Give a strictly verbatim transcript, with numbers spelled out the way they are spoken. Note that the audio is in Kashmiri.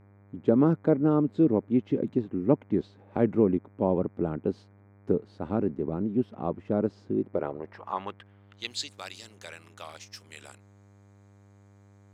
جمع کرنہٕ آمژٕ رۄپیہِ چھِ أکِس لۄکٹِس ہائیڈرولک پاور پلانٹس تہٕ سہارٕ دِوان یُس آبشارس سۭتۍ بناونہٕ چھُ آمُت، ییٚمہِ سۭتۍ واریاہن گرن گاش چھُ میلان۔